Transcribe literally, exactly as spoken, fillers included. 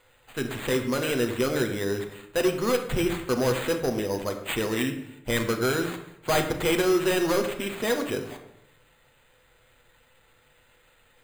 to save money in his younger years that he grew a taste for more simple meals like chili, hamburgers, fried potatoes, and roast beef sandwiches.